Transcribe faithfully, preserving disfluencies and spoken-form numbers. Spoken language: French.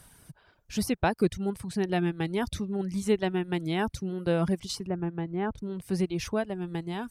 je sais pas, que tout le monde fonctionnait de la même manière, tout le monde lisait de la même manière, tout le monde euh, réfléchissait de la même manière, tout le monde faisait les choix de la même manière.